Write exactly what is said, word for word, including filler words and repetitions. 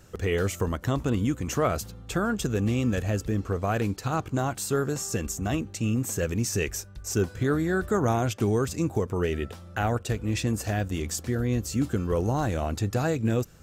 Repairs from a company you can trust, turn to the name that has been providing top-notch service since nineteen seventy-six. Superior Garage Doors Incorporated. Our technicians have the experience you can rely on to diagnose